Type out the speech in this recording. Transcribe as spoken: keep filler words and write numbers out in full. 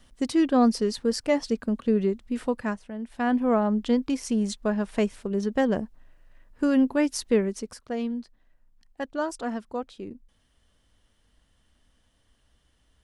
The two dances were scarcely concluded before Catherine found her arm gently seized by her faithful Isabella, who in great spirits exclaimed, "At last I have got you."